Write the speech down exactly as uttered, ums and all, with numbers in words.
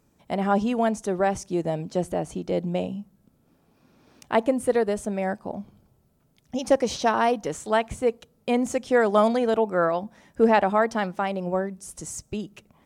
and how he wants to rescue them just as he did me. I consider this a miracle. He took a shy, dyslexic, insecure, lonely little girl who had a hard time finding words to speak